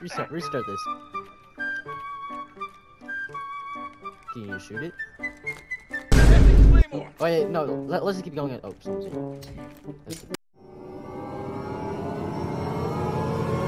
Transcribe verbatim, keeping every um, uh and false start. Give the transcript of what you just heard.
Restart, restart this. Can you shoot it? Oh, wait, no, let, let's just keep going. Oh, someone's here.